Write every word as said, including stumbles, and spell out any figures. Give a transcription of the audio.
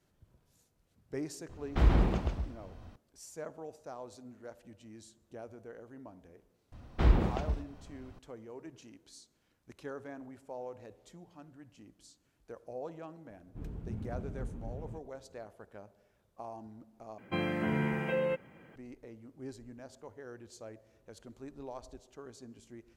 Basically, you know, several thousand refugees gather there every Monday, piled into Toyota Jeeps. The caravan we followed had two hundred Jeeps. They're all young men. They gather there from all over West Africa. Um, uh, be a, is a UNESCO heritage site, has completely lost its tourist industry.